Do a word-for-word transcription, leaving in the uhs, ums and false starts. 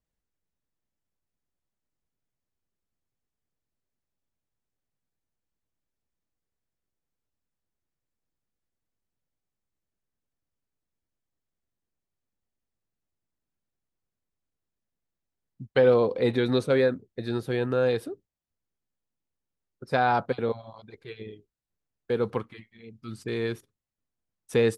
Pero ellos no sabían, ellos no sabían nada de eso. O sea, pero de que, pero porque entonces se